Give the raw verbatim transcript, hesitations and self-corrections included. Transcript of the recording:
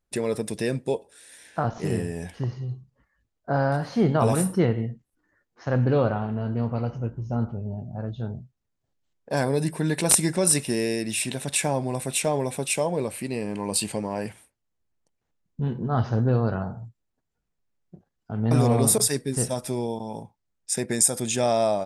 siamo da tanto tempo Ah, sì, e sì, sì. Eh, sì, no, alla f- volentieri. Sarebbe l'ora, ne abbiamo parlato per così tanto, eh, hai ragione. è una di quelle classiche cose che dici la facciamo, la facciamo, la facciamo e alla fine non la si fa mai. Mm, no, sarebbe ora. Allora, non so Almeno, se hai sì. pensato, se hai pensato già